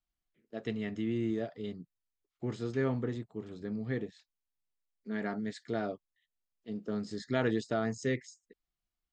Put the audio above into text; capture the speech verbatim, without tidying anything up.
La tenían dividida en cursos de hombres y cursos de mujeres. No era mezclado. Entonces, claro, yo estaba en sexto.